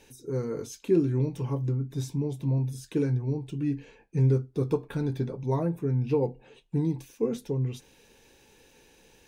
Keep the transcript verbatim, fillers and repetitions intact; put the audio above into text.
uh, skill, you want to have the this most demanded skill, and you want to be in the, the top candidate applying for a job, you need first to understand